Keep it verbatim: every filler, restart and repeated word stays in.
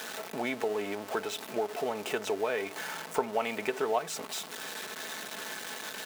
we believe we're just we're pulling kids away from wanting to get their license.